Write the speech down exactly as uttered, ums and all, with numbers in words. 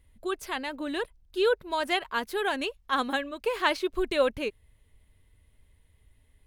কুকুরছানাগুলোর cute মজার আচরণে আমার মুখে হাসি ফুটে ওঠে।